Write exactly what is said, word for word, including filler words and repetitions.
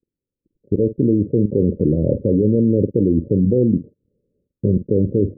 creo que le dicen congelada, allá en el norte le dicen bolis. Entonces,